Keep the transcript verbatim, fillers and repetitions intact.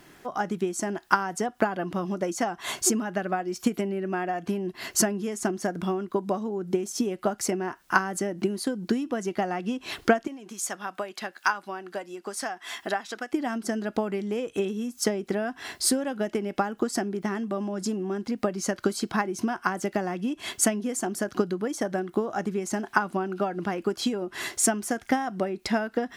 अधिवेशन आज प्रारम्भ हुँदैछ। सिंहदरबार स्थित निर्माणाधीन संघीय संसद भवनको बहुउद्देश्यीय कक्षमा आज दिउँसो दुई बजेका लागि प्रतिनिधि सभा बैठक आह्वान गरिएको छ। राष्ट्रपति रामचन्द्र पौडेलले यही चैत्र सोह्र गते नेपालको संविधान बमोजिम मन्त्री परिषदको सिफारिसमा आजका लागि संघीय संसदको दुवै सदनको अधिवेशन आह्वान गर्नुभएको थियो। संसदका बैठक